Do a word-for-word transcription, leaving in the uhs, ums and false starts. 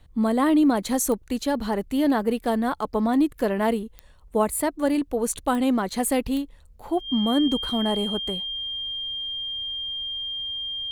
मला आणि माझ्या सोबतीच्या भारतीय नागरिकांना अपमानित करणारी व्हॉट्सॲपवरील पोस्ट पाहणे माझ्यासाठी खूप मन दुखावणारे होते.